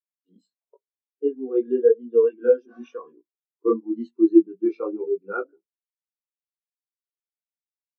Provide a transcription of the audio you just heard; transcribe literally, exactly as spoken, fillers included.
dix, et vous réglez la vis de réglage du chariot. Comme vous disposez de deux chariots réglables,